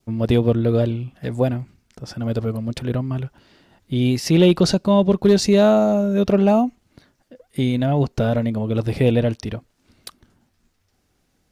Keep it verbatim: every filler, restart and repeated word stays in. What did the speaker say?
un motivo por lo cual es bueno. Entonces no me topé con muchos libros malos. Y sí leí cosas como por curiosidad de otros lados y no me gustaron y como que los dejé de leer al tiro.